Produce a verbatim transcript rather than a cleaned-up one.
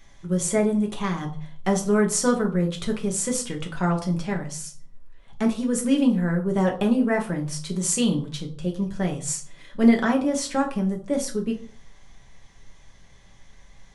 was said in the cab as Lord Silverbridge took his sister to Carlton Terrace, and he was leaving her without any reference to the scene which had taken place, when an idea struck him that this would be